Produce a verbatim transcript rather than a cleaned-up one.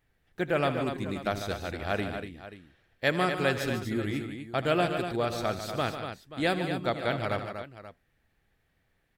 ke dalam rutinitas sehari-hari. Emma Glanson-Bury adalah ketua SunSmart. Ia mengungkapkan harapan